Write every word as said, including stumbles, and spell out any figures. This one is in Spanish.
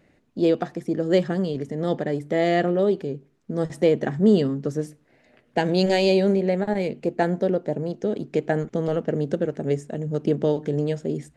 Y hay papás que sí los dejan y dicen, no, para distraerlo y que no esté detrás mío. Entonces, también ahí hay un dilema de qué tanto lo permito y qué tanto no lo permito, pero tal vez al mismo tiempo que el niño se, dis-